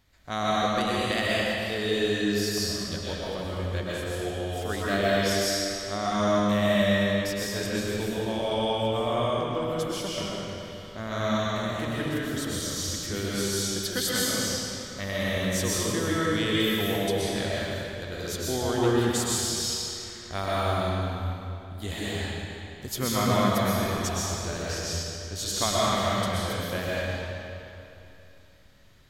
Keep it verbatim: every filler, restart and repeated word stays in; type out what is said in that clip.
Um, but yeah, is yeah, well, I've been back for three days, um, and it has been full of uh, shopping. Um, and getting ready for Christmas because it's Christmas, and so it's very weird for what to have. It is already Christmas. Um, yeah, it's when my mind's been there the last couple of days. It's just kind of hard to know that.